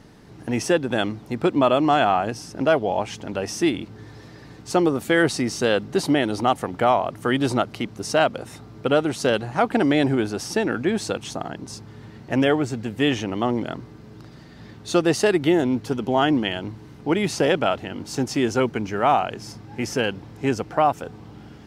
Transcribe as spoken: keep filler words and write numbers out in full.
And he said to them, he put mud on my eyes, and I washed, and I see. Some of the Pharisees said, this man is not from God, for he does not keep the Sabbath. But others said, how can a man who is a sinner do such signs? And there was a division among them. So they said again to the blind man, what do you say about him, since he has opened your eyes? He said, he is a prophet.